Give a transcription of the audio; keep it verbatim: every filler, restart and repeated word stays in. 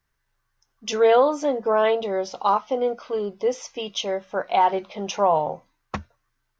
Drills and grinders often include this feature for added control.